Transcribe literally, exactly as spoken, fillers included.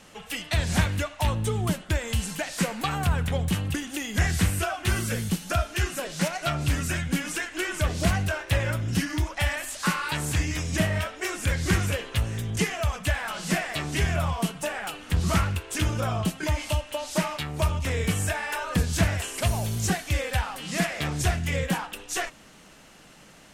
And have you all doing things that your mind won't believe. It's the music, the music, what? The music, music, music, what? The M U S I C, yeah, music, music. Get on down, yeah, get on down. Rock to the beat, funky sound and jazz. Come on, check it out, yeah, check it out, check.